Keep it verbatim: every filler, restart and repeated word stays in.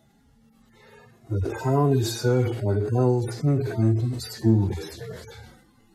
The town is served by the Belton County School District.